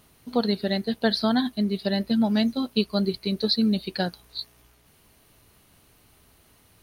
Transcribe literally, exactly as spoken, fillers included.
por diferentes personas en diferentes momentos y con distintos significados.